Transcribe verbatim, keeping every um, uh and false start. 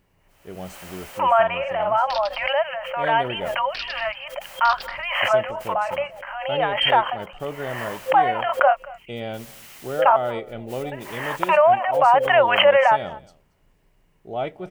it wants to do a full family sound. And there we go. A simple clip sound. I'm going to take my program right here, and where I am loading the images, I'm also going to load my sounds. Like with